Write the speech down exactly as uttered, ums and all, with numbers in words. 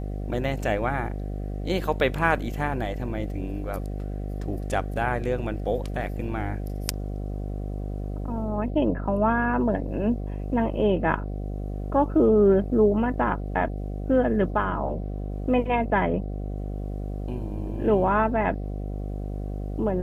ไม่แน่ใจว่าเอ๊ะเขาไปพลาดอีท่าไหนทำไมถึงแบบถูกจับได้เรื่องมันโป๊ะแตกขึ้นมาอ๋อเห็นเขาว่าเหมือนนางเอกอ่ะก็คือรู้มาจากแบบเพื่อนหรือเปล่าไม่แน่ใจหรือว่าแบบเหมือน